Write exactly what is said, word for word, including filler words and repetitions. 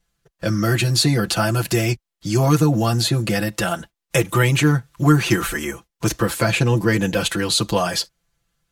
Emergency or time of day, you're the ones who get it done. At Grainger, we're here for you with professional-grade industrial supplies.